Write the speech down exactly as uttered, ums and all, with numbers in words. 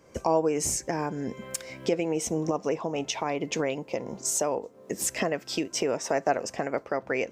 always um, giving me some lovely homemade chai to drink, and so it's kind of cute too, so I thought it was kind of appropriate